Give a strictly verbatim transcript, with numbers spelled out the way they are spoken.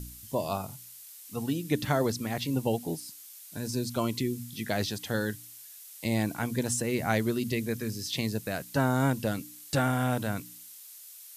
uh, the lead guitar was matching the vocals as it was going to, as you guys just heard. And I'm going to say I really dig that there's this change of that dun, dun, dun, dun.